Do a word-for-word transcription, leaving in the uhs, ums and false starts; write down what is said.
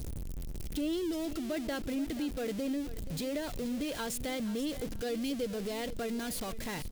केईं लोक बड्डा प्रिंट बी पढ़दे न, जेह्ड़ा उं'दे आस्तै नेह् उपकरणें दे बगैर पढ़ना सौखा ऐ।